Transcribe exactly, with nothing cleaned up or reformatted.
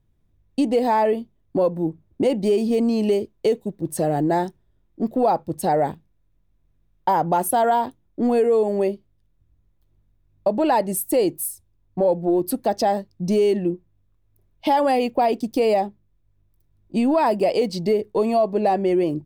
idegharị maọbụ mebie ihe niile e kwupụtara na nkwuwapụtara a gbasara nnwere onwe, ọbụladị steeti maọbụ otu kacha dị elu, ha enweghịkwa ikike ya. Iwu a ga-ejide onye ọbụla mere nke